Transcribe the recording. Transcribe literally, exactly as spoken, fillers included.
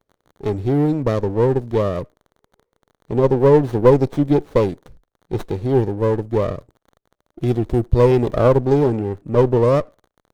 and hearing by the word of God. In other words, the way that you get faith is to hear the word of God, either through playing it audibly on your mobile app